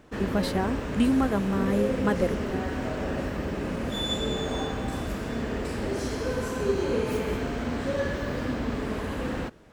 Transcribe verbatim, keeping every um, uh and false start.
Ibasha riumaga maĩ matherũku.